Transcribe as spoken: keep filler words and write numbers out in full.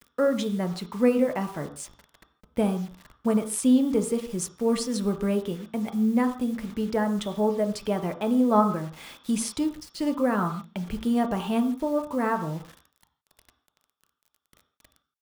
urging them to greater efforts. Then, when it seemed as if his forces were breaking and that nothing could be done to hold them together any longer, he stooped to the ground and, picking up a handful of gravel,